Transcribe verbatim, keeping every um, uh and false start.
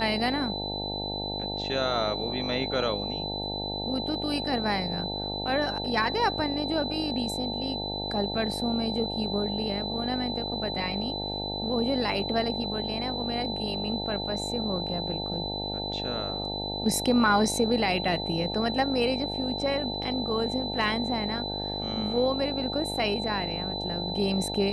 आएगा ना। अच्छा, वो भी मैं ही कराऊँ नहीं? वो तो तू ही करवाएगा। और याद है अपन ने जो अभी रिसेंटली कल परसों में जो कीबोर्ड लिया है, वो ना मैंने तेरे को बताया नहीं, वो जो लाइट वाला कीबोर्ड लिया ना, वो मेरा गेमिंग पर्पस से हो गया बिल्कुल। अच्छा, उसके माउस से भी लाइट आती है, तो मतलब मेरे जो future and goals and plans है ना, वो मेरे बिल्कुल सही जा रहे हैं, मतलब गेम्स के